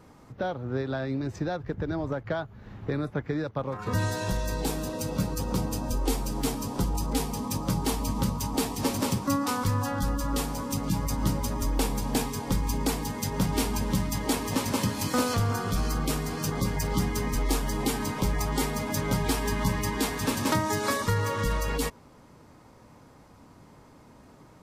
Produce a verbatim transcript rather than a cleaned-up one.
De la inmensidad que tenemos acá en nuestra querida parroquia.